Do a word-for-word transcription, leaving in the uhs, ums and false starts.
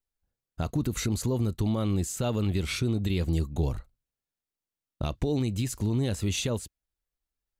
окутавшим словно туманный саван вершины древних гор. А полный диск луны освещал